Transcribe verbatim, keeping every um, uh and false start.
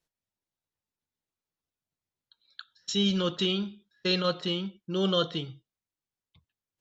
See nothing, say nothing, know nothing.